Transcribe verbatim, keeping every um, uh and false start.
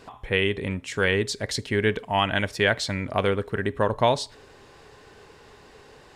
paid in trades executed on N F T X and other liquidity protocols.